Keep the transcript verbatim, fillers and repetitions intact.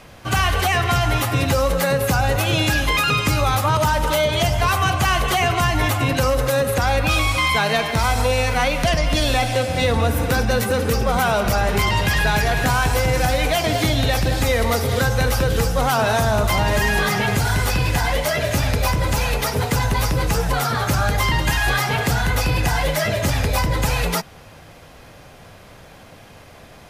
ठाणे रायगड जिल्ह्यात famous brothers group हा भारी, साऱ्या ठाणे रायगड जिल्ह्यात फेमस ब्रदर्स ग्रुप हा भारी.